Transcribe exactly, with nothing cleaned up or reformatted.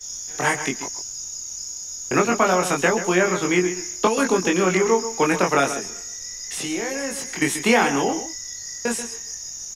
práctico. En otras palabras, Santiago podía resumir todo el contenido del libro con esta frase: si eres cristiano, es